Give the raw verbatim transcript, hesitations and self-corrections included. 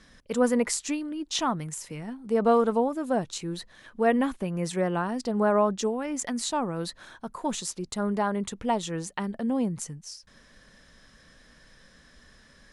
It was an extremely charming sphere, the abode of all the virtues, where nothing is realized and where all joys and sorrows are cautiously toned down into pleasures and annoyances.